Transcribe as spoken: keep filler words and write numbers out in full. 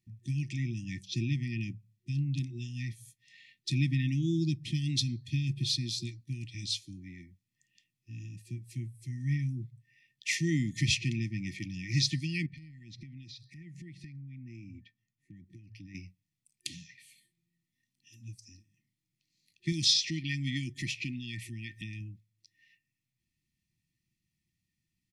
godly life, to living an abundant life, to living in all the plans and purposes that God has for you, uh, for, for, for real, true Christian living, if you like. His divine power has given us everything we need for a godly life. I love that. If you're struggling with your Christian life right now,